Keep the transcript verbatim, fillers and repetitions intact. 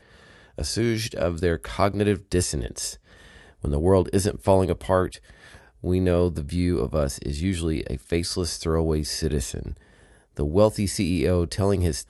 assuaged of their cognitive dissonance. When the world isn't falling apart, we know the view of us is usually a faceless throwaway citizen. The wealthy C E O telling his